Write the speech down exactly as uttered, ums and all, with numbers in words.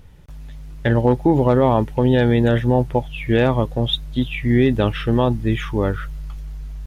Elle recouvre alors un premier aménagement portuaire constitué d'un chemin d'échouage.